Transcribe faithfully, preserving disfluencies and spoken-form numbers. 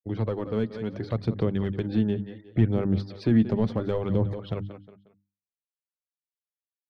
kui sada korda väiksem näiteks atsetooni või bensiini piirnormist, see viitab asfaldiaurade ohtlikkusele.